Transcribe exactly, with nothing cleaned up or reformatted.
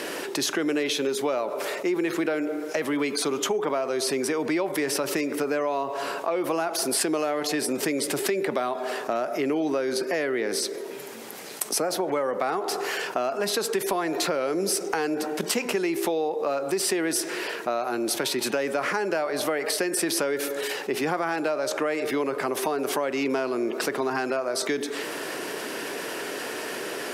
discrimination as well. Even if we don't every week sort of talk about those things, it will be obvious, I think, that there are overlaps and similarities and things to think about uh, in all those areas. So that's what we're about. Uh, let's just define terms, and particularly for uh, this series, uh, and especially today, the handout is very extensive, so if, if you have a handout, that's great. If you want to kind of find the Friday email and click on the handout, that's good.